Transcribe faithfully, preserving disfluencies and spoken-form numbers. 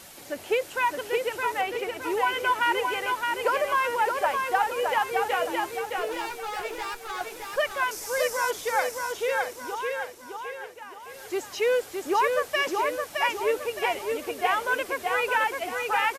So keep track so of this information. If you want to know how to get it, go to my website, w w w dot click on free brochure. Just choose your profession, and you can get it. You can download it for free, guys, and track